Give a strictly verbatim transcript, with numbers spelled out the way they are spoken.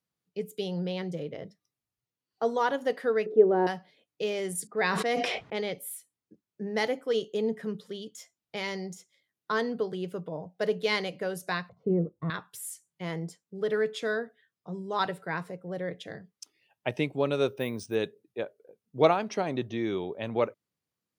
it's being mandated. A lot of the curricula is graphic and it's medically incomplete and unbelievable. But again, it goes back to apps and literature, a lot of graphic literature. I think one of the things that uh, what I'm trying to do and what